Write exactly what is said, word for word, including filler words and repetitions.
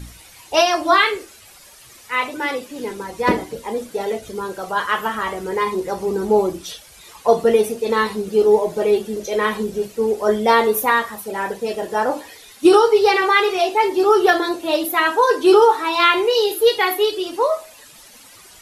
Ewan adimani fina majala fi anis jaalatti man qaba arra haada mana hin qabu namoji obboleessi cinaa hin jiru obboleettiin cinaa hin jirtu ollaan isaa kasilaa dhufee gargaaru jiru biyya namaani beekan jiru yaman keessaafu jiru hayaanni isii tasiitiifu